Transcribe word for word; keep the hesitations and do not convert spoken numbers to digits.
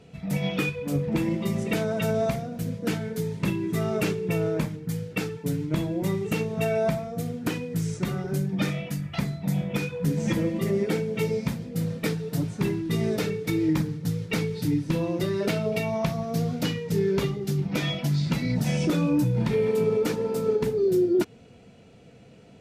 My baby's got other things on mind when no one's allowed inside. It's okay with me, I'll take care of you. She's all that I want to do. She's so cool.